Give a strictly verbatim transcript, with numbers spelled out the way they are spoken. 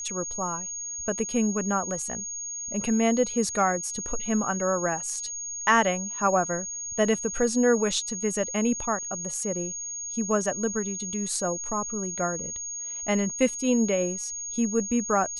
to reply, but the king would not listen, and commanded his guards to put him under arrest, adding, however, that if the prisoner wished to visit any part of the city, he was at liberty to do so properly guarded, and in fifteen days he would be brought